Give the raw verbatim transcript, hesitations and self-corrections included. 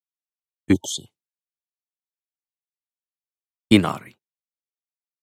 Yksi. Inari.